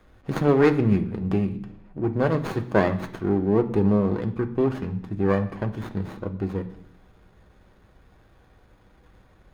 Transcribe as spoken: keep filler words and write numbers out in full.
His whole revenue, indeed, would not have sufficed to reward them all in proportion to their unconsciousness of desert.